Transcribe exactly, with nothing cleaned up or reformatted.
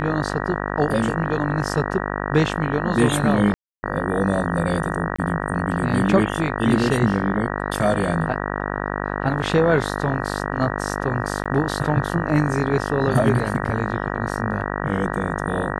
milyona satıp o otuz evet. milyonunu satıp beş milyona Zoner'i aldı. Evet, onu aldılar. Evet, evet onu biliyorum. Onu biliyorum. Yani elli beş, çok büyük bir şey. milyon euro kar yani. Ha, hani bu şey var ya, Stonks, not Stonks. Bu Stonks'un en zirvesi olabilir yani kaleci kulübesinde. Evet evet o